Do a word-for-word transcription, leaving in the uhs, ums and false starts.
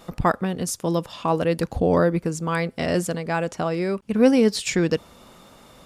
apartment is full of holiday decor, because mine is, and I gotta tell you, it really is true that